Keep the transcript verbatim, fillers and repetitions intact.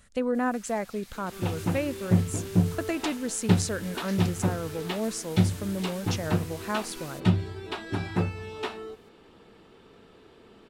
They were not exactly popular favorites, but they did receive certain undesirable morsels from the more charitable housewife.